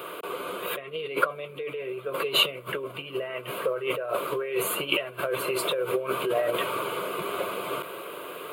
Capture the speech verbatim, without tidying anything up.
Fanny recommended a relocation to DeLand, Florida, where she and her sister owned land.